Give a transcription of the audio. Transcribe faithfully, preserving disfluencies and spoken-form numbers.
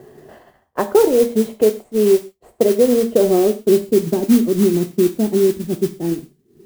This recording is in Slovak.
Ako riešiš, keď si v strede niečoho, ste ešte dva dní od nemocnice a niečo sa ti stane?